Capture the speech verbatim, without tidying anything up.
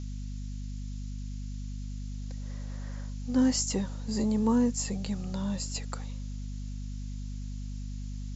настя занимается гимнастикой